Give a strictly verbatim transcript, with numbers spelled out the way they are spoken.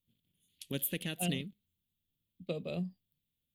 What's the cat's um, name? Bobo.